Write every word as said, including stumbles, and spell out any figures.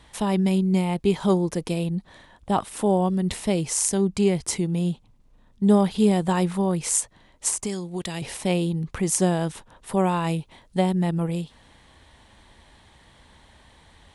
if I may ne'er behold again that form and face so dear to me, nor hear thy voice, still would I fain preserve for aye their memory.